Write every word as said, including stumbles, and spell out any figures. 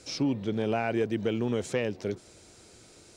Sud nell'area di Belluno e Feltre.